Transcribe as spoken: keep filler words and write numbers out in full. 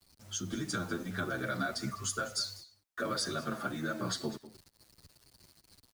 S'utilitza la tècnica de granats incrustats, que va ser la preferida pels populars.